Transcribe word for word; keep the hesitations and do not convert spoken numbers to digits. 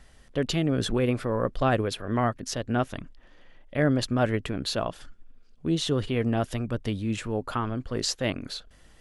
D'Artagnan was waiting for a reply to his remark, and said nothing. Aramis muttered to himself, "We shall hear nothing but the usual commonplace things."